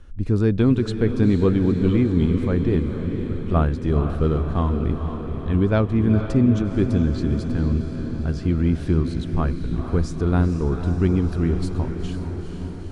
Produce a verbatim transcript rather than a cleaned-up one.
"Because I don't expect anybody would believe me if I did," replies the old fellow calmly, and without even a tinge of bitterness in his tone, as he refills his pipe and requests the landlord to bring him three of scotch.